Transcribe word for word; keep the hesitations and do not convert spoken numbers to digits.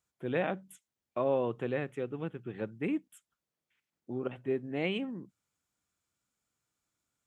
طلعت. اه طلعت يا دوبك اتغديت ورحت نايم.